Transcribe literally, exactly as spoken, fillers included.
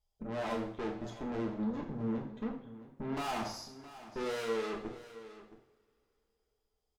não é algo que eu costumo ouvir muito, mas é,